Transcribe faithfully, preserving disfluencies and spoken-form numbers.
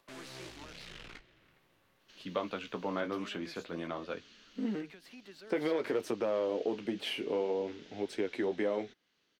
Chýbam, takže to bolo najjednoduchšie vysvetlenie naozaj. Mm-hmm. Tak veľakrát sa dá odbiť o hociaký objav